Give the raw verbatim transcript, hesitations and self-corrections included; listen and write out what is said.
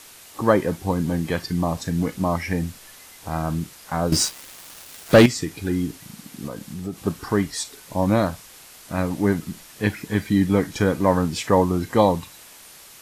great appointment getting Martin Whitmarsh in um, as basically like the, the priest on earth. Uh, with if if you looked at Lawrence Stroll as God,